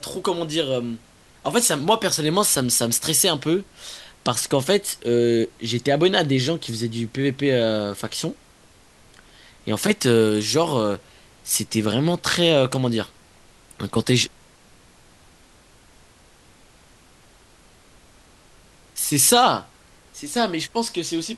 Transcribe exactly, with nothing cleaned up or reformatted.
trop comment dire. Euh... En fait, ça, moi personnellement, ça me, ça me stressait un peu. Parce qu'en fait, euh, j'étais abonné à des gens qui faisaient du P V P euh, faction. Et en fait, euh, genre, euh, c'était vraiment très. Euh, comment dire. Quand t'es. C'est ça! C'est ça, mais je pense que c'est aussi